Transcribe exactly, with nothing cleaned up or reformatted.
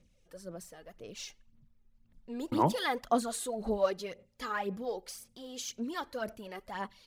ez a beszélgetés. Mit, mit jelent az a szó, hogy Thai box, és mi a története?